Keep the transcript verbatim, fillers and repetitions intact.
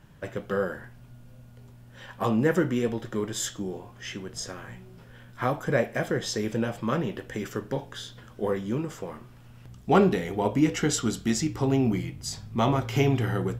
like a burr. "I'll never be able to go to school," she would sigh. "How could I ever save enough money to pay for books or a uniform?" One day, while Beatrice was busy pulling weeds, Mama came to her with